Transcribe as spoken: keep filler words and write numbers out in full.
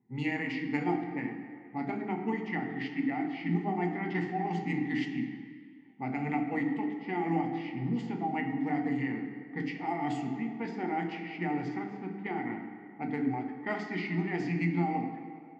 miere și de lapte, va da înapoi ce a câștigat și nu va mai trage folos din câștig. Va da înapoi tot ce a luat și nu se va mai bucura de el, căci a asuprit pe săraci și a lăsat să piară, a dărâmat case și nu le-a zidit la loc.